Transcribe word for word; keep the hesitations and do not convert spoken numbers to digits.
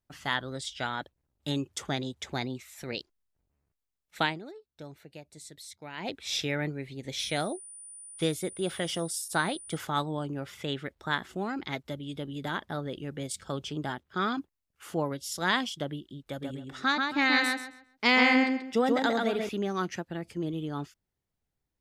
a fabulous job in twenty twenty-three. Finally, don't forget to subscribe, share, and review the show. Visit the official site to follow on your favorite platform at www.elevateyourbizcoaching.com forward slash WEW podcast. And join the Elevated Female Entrepreneur community on